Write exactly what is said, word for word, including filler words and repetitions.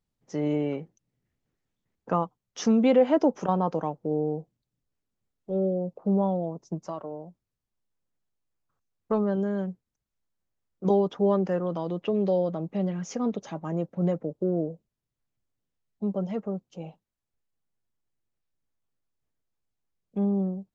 지. 그러니까 준비를 해도 불안하더라고. 오, 고마워, 진짜로. 그러면은 너 조언대로 나도 좀 더 남편이랑 시간도 잘 많이 보내보고 한번 해볼게. 음.